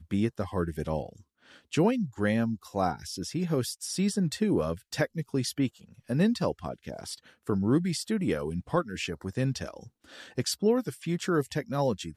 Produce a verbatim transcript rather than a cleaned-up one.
be at the heart of it all. Join Graham Class as he hosts season two of Technically Speaking, an Intel podcast from Ruby Studio in partnership with Intel. Explore the future of technology